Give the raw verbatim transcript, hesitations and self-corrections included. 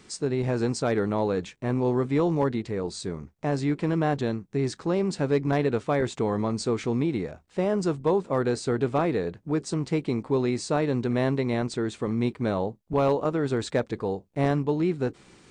that he has insider knowledge and will reveal more details soon. As you can imagine, these claims have ignited a firestorm on social media. Fans of both artists are divided, with some taking Quilley's side and demanding answers from Meek Mill, while others are skeptical and believe that